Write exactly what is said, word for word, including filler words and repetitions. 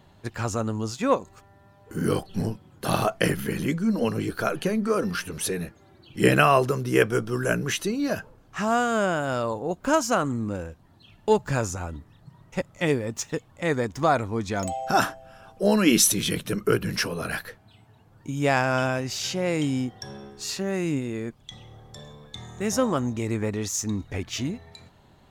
kazanımız yok. Yok mu? Daha evveli gün onu yıkarken görmüştüm seni. Yeni aldım diye böbürlenmiştin ya. Ha, o kazan mı? O kazan. Evet, evet var hocam. Hah, onu isteyecektim ödünç olarak. Ya şey, şey... Ne zaman geri verirsin peki?